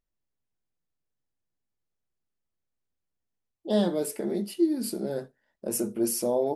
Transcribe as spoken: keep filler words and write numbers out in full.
É basicamente isso, né? Essa pressão